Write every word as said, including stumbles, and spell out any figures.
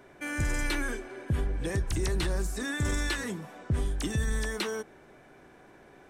Let the angels sing.